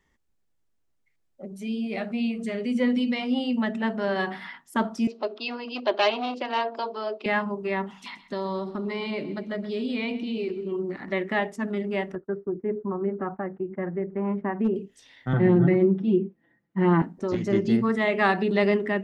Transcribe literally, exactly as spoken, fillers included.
जी अभी जल्दी जल्दी में ही मतलब अ, सब चीज पकी हुई पता ही नहीं चला कब अ, क्या हो गया। तो हमें मतलब यही है कि अम, लड़का अच्छा मिल गया था तो सोचे मम्मी पापा की कर देते हैं शादी, अ, हम्म हम्म हम्म। बहन की। हाँ तो जी जी जल्दी जी। हो जाएगा, अभी लगन का